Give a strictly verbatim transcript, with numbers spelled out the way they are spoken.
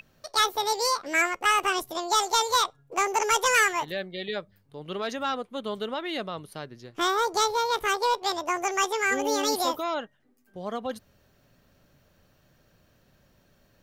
Gel seni bir Mahmutlarla tanıştırayım. Gel gel gel. Dondurmacı Mahmut. Geliyorum geliyorum. Dondurmacı Mahmut mu? Dondurma mı yiyor Mahmut sadece? He he gel gel gel takip et beni. Dondurmacı Mahmut'un yanına gidiyoruz. Sakar. Bu arabacı